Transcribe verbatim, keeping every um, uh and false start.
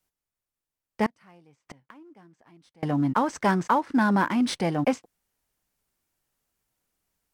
Dateiliste. Eingangseinstellungen. Ausgangsaufnahmeeinstellung. Es